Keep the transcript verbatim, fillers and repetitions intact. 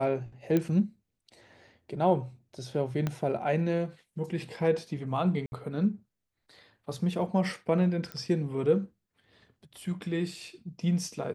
helfen. Genau, das wäre auf jeden Fall eine Möglichkeit, die wir mal angehen können. Was mich auch mal spannend interessieren würde, bezüglich Dienstleistungen.